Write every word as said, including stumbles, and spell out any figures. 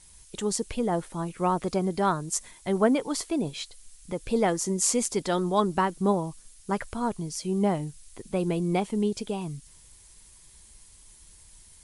It was a pillow fight rather than a dance, and when it was finished, the pillows insisted on one bag more, like partners who know that they may never meet again.